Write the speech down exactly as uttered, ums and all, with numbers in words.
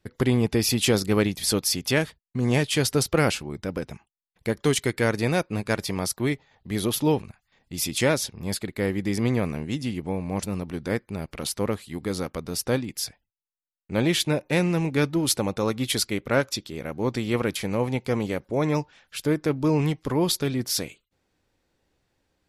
Как принято сейчас говорить в соцсетях, меня часто спрашивают об этом. Как точка координат на карте Москвы, безусловно. И сейчас, в несколько видоизмененном виде, его можно наблюдать на просторах юго-запада столицы. Но лишь на энном году стоматологической практики и работы еврочиновником я понял, что это был не просто лицей.